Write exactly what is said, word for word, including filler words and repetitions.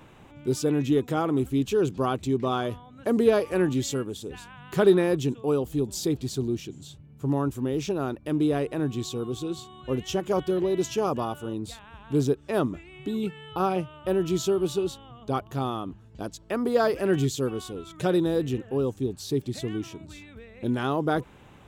This Energy Economy feature is brought to you by M B I Energy Services, cutting edge in oil field safety solutions. For more information on M B I Energy Services or to check out their latest job offerings, visit m b i energy services dot com. That's M B I Energy Services, cutting edge in oil field safety solutions. And now back